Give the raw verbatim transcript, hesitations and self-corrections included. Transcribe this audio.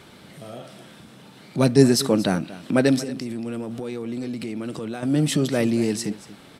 What does this content? Madam Sen T V mu ne ma boy yow li nga liggéey ma ne ko la même chose laay liggéeyal seen